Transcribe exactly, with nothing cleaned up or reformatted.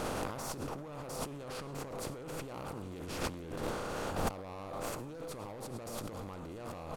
Hast, in Kuba hast du ja schon vor zwölf Jahren hier gespielt. Aber früher zu Hause warst du doch mal Lehrer.